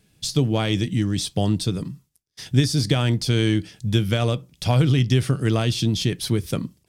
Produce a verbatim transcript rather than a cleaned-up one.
It's the way that you respond to them. This is going to develop totally different relationships with them.